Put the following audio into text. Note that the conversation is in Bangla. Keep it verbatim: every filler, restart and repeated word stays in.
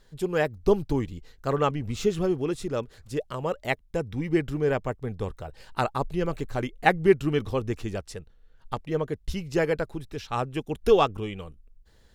জন্য একদম তৈরি, কারণ আমি বিশেষভাবে বলেছিলাম যে আমার একটা দুই বেডরুমের অ্যাপার্টমেন্ট দরকার, আর আপনি আমাকে খালি এক বেডরুমের ঘর দেখিয়ে যাচ্ছেন। আপনি আমাকে ঠিক জায়গাটা খুঁজতে সাহায্য করতেও আগ্রহী নন।